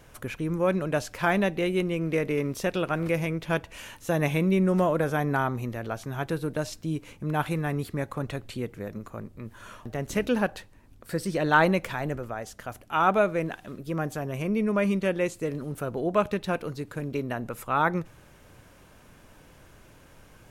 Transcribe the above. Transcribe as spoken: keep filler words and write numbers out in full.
geschrieben worden und dass keiner derjenigen, der den Zettel rangehängt hat, seine Handynummer oder seinen Namen hinterlassen hatte, sodass die im Nachhinein nicht mehr kontaktiert werden konnten. Und ein Zettel hat für sich alleine keine Beweiskraft. Aber wenn jemand seine Handynummer hinterlässt, der den Unfall beobachtet hat und Sie können den dann befragen,